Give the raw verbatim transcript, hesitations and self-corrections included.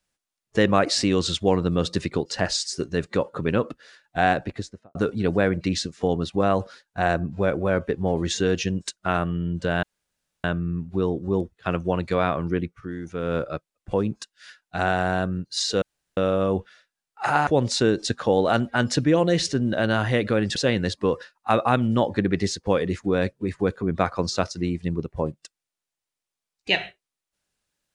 they might see us as one of the most difficult tests that they've got coming up, uh, because the fact that, you know, we're in decent form as well. Um, we're, we're a bit more resurgent, and uh, um, we'll we'll kind of want to go out and really prove a, a point. Um, so I want to, to call, and, and to be honest, and, and I hate going into saying this, but I, I'm not going to be disappointed if we're if we're coming back on Saturday evening with a point. Yep.